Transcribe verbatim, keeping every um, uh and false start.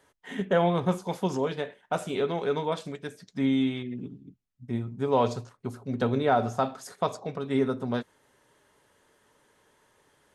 É umas confusões, né? Assim, eu não, eu não gosto muito desse tipo de, de, de loja, porque eu fico muito agoniado, sabe? Por isso que eu faço compra de renda tão mais.